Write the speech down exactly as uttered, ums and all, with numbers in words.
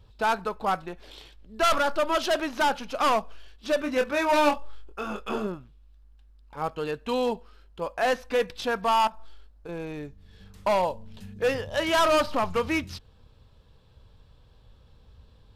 Tak, dokładnie. Dobra, to możemy zacząć. O, żeby nie było. A to nie tu. To escape trzeba. Yy, o, yy, Jarosław, no widz.